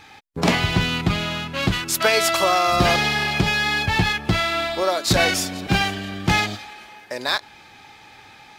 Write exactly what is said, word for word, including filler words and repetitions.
Space Club. What up, Chase? And that